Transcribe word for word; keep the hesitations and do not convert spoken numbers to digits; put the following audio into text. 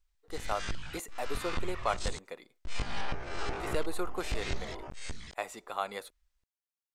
के साथ इस एपिसोड के लिए पार्टनरिंग करी। इस एपिसोड को शेयर करिए। ऐसी कहानियां